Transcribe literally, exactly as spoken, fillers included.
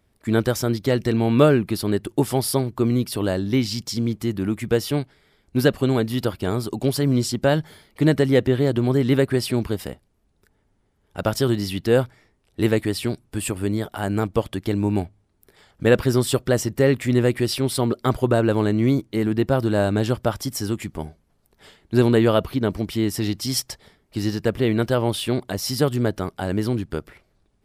Qu'une intersyndicale tellement molle que son est offensant communique sur la légitimité de l'occupation, nous apprenons à dix-huit heures quinze au conseil municipal que Nathalie Appéré a demandé l'évacuation au préfet. À partir de dix-huit heures, l'évacuation peut survenir à n'importe quel moment. Mais la présence sur place est telle qu'une évacuation semble improbable avant la nuit et le départ de la majeure partie de ses occupants. Nous avons d'ailleurs appris d'un pompier cégétiste qu'ils étaient appelés à une intervention à six heures du matin à la Maison du Peuple.